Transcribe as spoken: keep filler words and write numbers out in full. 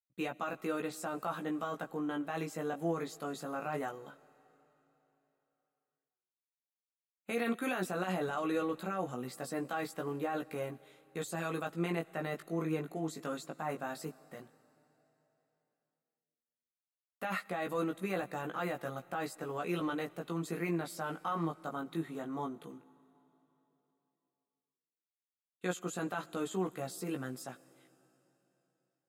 Pia partioidessaan kahden valtakunnan välisellä vuoristoisella rajalla. Heidän kylänsä lähellä oli ollut rauhallista sen taistelun jälkeen, jossa he olivat menettäneet kurjen kuusitoista päivää sitten. Tähkä ei voinut vieläkään ajatella taistelua ilman, että tunsi rinnassaan ammottavan tyhjän montun. Joskus hän tahtoi sulkea silmänsä,